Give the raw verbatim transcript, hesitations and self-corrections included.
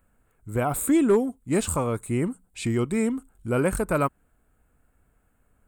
ואפילו יש חרקים שיודעים ללכת על